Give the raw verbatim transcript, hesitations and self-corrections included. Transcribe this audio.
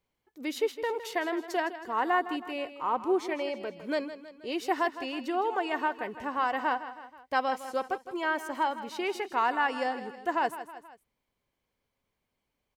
विशिष्टं क्षणं च कालातीते आभूषणे बध्नन् एषः तेजोमयः कण्ठहारः तव स्वपत्न्या सह विशेषकालाय युक्तः अस्ति।